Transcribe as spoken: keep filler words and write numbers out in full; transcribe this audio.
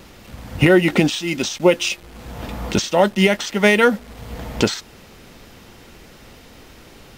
Here you can see the switch to start the excavator. To